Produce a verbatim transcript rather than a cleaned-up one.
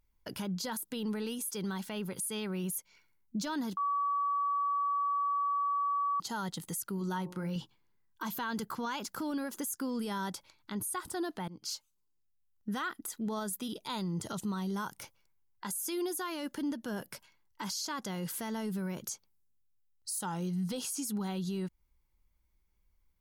had just been released in my favourite series, John had charge of the school library. I found a quiet corner of the schoolyard and sat on a bench. That was the end of my luck. As soon as I opened the book, a shadow fell over it. So this is where you...